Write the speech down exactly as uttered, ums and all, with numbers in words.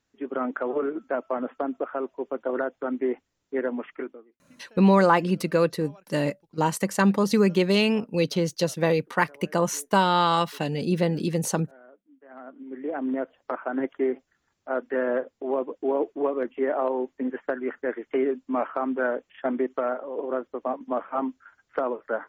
جبران کول د افغانستان په خلکو په دولت باندې ډېر مشکل به وي. We're more likely to go to the last examples you were giving, which is just very practical stuff and even even some ملي امنیت په خانه کې د و بجې او پنځه څلوېښت دقیقې ماښام د شنبې په ورځ په ماښام ساعت